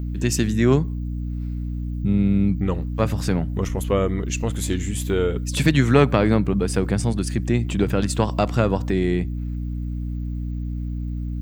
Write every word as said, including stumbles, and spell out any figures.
Écouter ses vidéos ? Mmh, non. Pas forcément. Moi, je pense pas. Je pense que c'est juste. Euh... Si tu fais du vlog, par exemple, bah, ça a aucun sens de scripter. Tu dois faire l'histoire après avoir tes.